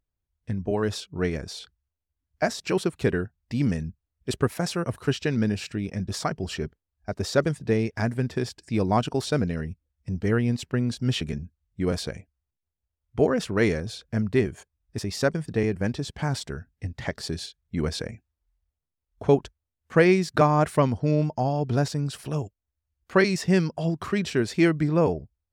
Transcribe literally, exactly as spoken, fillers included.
and Boris Reyes. S. Joseph Kidder, D Min, is Professor of Christian Ministry and Discipleship at the Seventh-day Adventist Theological Seminary in Berrien Springs, Michigan, U S A. Boris Reyes, M Div, is a Seventh-day Adventist pastor in Texas, U S A. Quote, "Praise God from whom all blessings flow. Praise him, all creatures here below.